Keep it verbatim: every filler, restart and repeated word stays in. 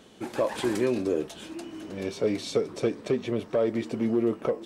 Cocks as young birds. Yeah, so you teach them as babies to be woodward cocks